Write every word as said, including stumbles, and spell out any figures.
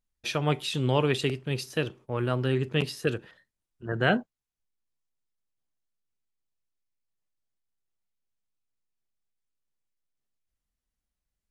Yaşamak için Norveç'e gitmek isterim. Hollanda'ya gitmek isterim. Neden?